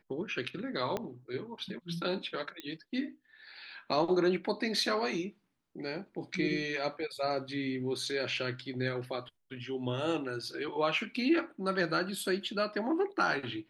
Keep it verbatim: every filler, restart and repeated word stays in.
Poxa, que legal. Eu gostei bastante. Eu acredito que há um grande potencial aí, né? Uhum. Porque apesar de você achar que, né, o fato de humanas, eu acho que, na verdade, isso aí te dá até uma vantagem.